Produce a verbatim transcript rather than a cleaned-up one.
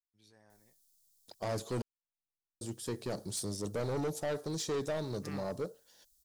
bize yani. Alkol yüksek yapmışsınızdır. Ben onun farkını şeyde anladım hmm. abi.